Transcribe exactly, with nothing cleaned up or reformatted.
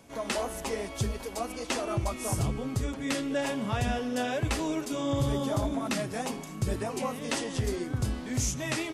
Vazgeç, cenneti vazgeç aramaktan. Sabun köpüğünden hayaller kurdum. Peki ama neden, neden vazgeçeceğim? Düşlerim